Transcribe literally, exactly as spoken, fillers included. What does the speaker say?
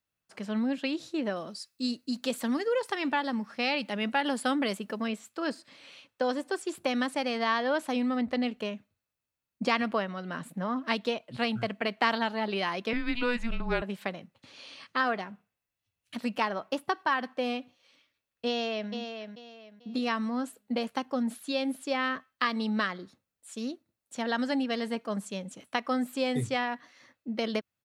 que son muy rígidos y, y que son muy duros también para la mujer y también para los hombres. Y como dices tú, todos estos sistemas heredados, hay un momento en el que ya no podemos más, ¿no? Hay que reinterpretar la realidad, hay que vivirlo desde un lugar diferente. Ahora, Ricardo, esta parte, eh, eh, digamos, de esta conciencia animal, ¿sí? Si hablamos de niveles de conciencia, esta conciencia sí. del